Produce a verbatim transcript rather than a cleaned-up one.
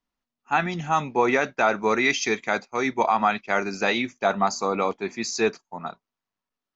همین هم باید دربارهی شرکتهایی با عملکرد ضعیف در مسائل عاطفی صدق کند.